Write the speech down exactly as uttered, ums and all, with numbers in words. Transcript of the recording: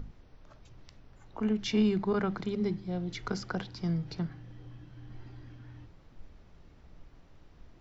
включи егора крида девочка с картинки